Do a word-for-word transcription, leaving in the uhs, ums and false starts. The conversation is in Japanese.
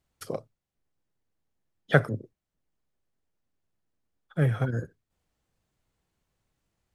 ですか？ ひゃく。はいはい。